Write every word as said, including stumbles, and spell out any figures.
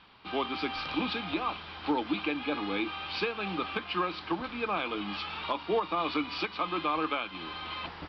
For this exclusive yacht for a weekend getaway sailing the picturesque Caribbean islands, a four thousand six hundred dollars value.